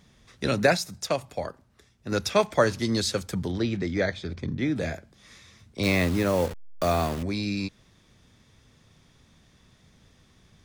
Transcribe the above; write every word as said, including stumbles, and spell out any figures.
You know, that's the tough part. And the tough part is getting yourself to believe that you actually can do that. And, you know, um, we...